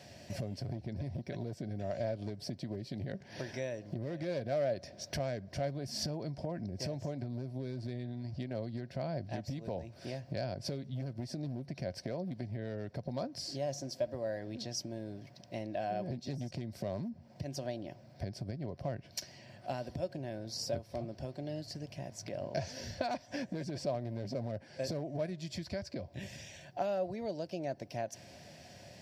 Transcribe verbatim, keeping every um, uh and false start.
phone so he can he can listen in our ad-lib situation here. We're good. We're good. All right. Tribe. Tribe is so important. It's yes. so important to live within, you know, your tribe, Absolutely. your people. Yeah. Yeah. So you have recently moved to Catskill. You've been here a couple months? Yeah, since February. We just moved. And, uh, we and, just, and you came from? Pennsylvania. Pennsylvania. What part? Uh, the Poconos. So the from the Poconos to the Catskills. There's a song in there somewhere. So why did you choose Catskill? Uh, we were looking at the Catskills.